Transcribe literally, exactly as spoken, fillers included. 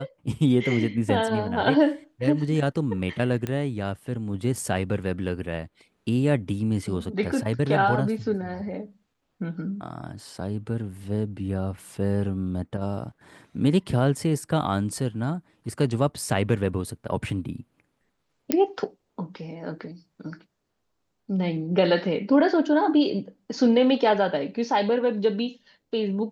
ये तो मुझे इतनी सेंस नहीं हाँ बना रहे। हाँ। यार मुझे या तो मेटा लग रहा है या फिर मुझे साइबर वेब लग रहा है। ए या डी में से हो सकता है, देखो साइबर वेब क्या बड़ा भी सुना सुना सुना है। है। हम्म हम्म। आ, साइबर वेब या फिर मेटा। मेरे ख्याल से इसका आंसर ना, इसका जवाब साइबर वेब हो सकता है, ऑप्शन डी। ये तो ओके ओके ओके। नहीं गलत है, थोड़ा सोचो ना अभी। सुनने में क्या जाता है कि साइबर वेब जब भी फेसबुक